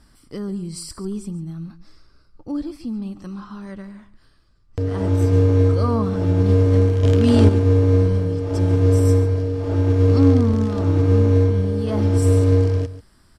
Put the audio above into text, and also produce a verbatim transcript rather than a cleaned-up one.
feel you squeezing them. What if you made them harder? That's it. Go on, make them really, really dance. Mm, yes.